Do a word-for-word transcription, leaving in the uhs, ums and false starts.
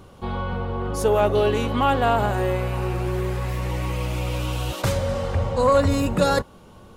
So I go live my life. Only God